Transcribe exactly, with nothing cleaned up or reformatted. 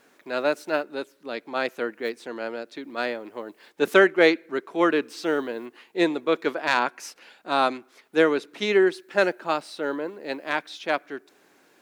Now, that's not that's like my third great sermon. I'm not tooting my own horn. The third great recorded sermon in the book of Acts, um, there was Peter's Pentecost sermon in Acts chapter two.